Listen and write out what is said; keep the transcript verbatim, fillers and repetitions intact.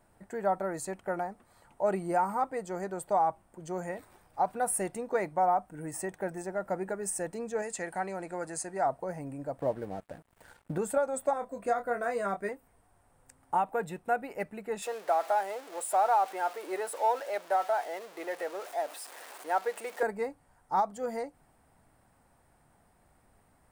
Factory data reset करना है और यहाँ पे जो है दोस्तों आप जो है अपना सेटिंग को एक बार आप रीसेट कर दीजिएगा। कभी कभी सेटिंग जो है छेड़खानी होने की वजह से भी आपको हैंगिंग का प्रॉब्लम आता है। दूसरा दोस्तों आपको क्या करना है, यहाँ पे आपका जितना भी एप्लीकेशन डाटा है वो सारा आप यहाँ पे erase all app data and डिलीटेबल apps यहाँ पे क्लिक करके आप जो है